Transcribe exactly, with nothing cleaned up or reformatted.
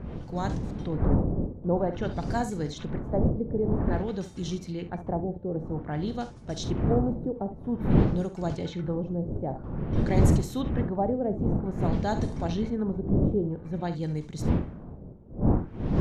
вклад в топливо. Новый отчет показывает, что представители коренных народов и жители островов Торресового пролива почти полностью отсутствуют на руководящих должностях. Украинский суд приговорил российского солдата к пожизненному заключению за военные преступления.